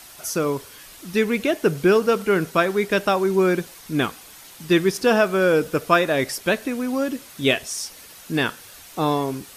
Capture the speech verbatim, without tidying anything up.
So, did we get the build-up during fight week I thought we would? No. Did we still have a, the fight I expected we would? Yes. Now, um,